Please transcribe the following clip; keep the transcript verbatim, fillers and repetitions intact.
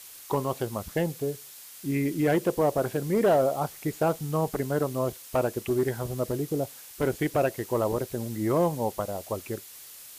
conoces más gente y, y ahí te puede aparecer, mira, haz- quizás no, primero no es para que tú dirijas una película, pero sí para que colabores en un guión o para cualquier